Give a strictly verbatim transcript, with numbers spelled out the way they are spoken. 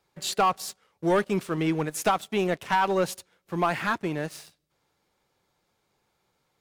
It stops working for me, when it stops being a catalyst for my happiness,